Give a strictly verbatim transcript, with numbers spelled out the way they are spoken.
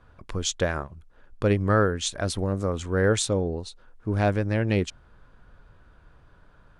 pushed down, but emerged as one of those rare souls who have in their nature